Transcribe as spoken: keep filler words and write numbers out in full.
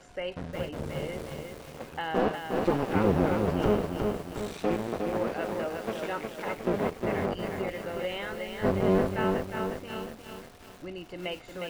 safe spaces, uh, more of those jump tactics that are easier to go down than the solid protein. We need to make sure